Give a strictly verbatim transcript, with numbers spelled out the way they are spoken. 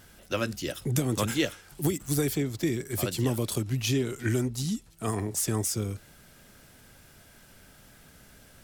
D'avant-hier. D'avant-hier. D'avant-hier. Oui, vous avez fait voter effectivement votre budget lundi en séance